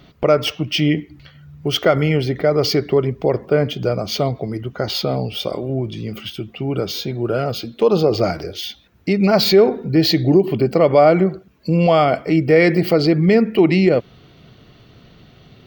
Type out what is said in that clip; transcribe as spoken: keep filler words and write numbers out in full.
para discutir os caminhos de cada setor importante da nação, como educação, saúde, infraestrutura, segurança, em todas as áreas. E nasceu desse grupo de trabalho uma ideia de fazer mentoria.